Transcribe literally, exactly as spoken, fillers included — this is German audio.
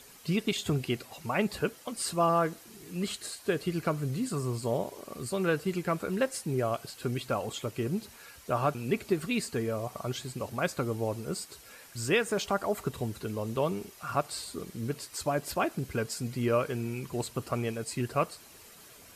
Die Richtung geht auch mein Tipp, und zwar nicht der Titelkampf in dieser Saison, sondern der Titelkampf im letzten Jahr ist für mich da ausschlaggebend. Da hat Nick de Vries, der ja anschließend auch Meister geworden ist, sehr, sehr stark aufgetrumpft in London, hat mit zwei zweiten Plätzen, die er in Großbritannien erzielt hat,